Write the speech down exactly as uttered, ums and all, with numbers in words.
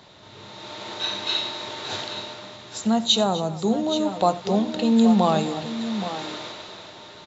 Сначала думаю, потом принимаю.